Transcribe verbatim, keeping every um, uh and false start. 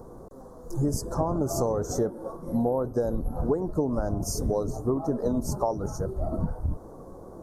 His connoisseurship, more than Winckelmann's, was rooted in scholarship.